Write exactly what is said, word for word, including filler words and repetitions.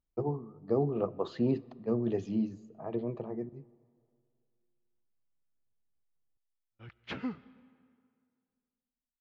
جو جو ل- بسيط، جو لذيذ، عارف انت الحاجات دي.